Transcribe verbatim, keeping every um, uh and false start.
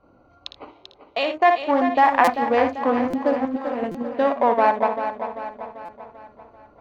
Esta cuenta a su vez con un segundo recinto o barra.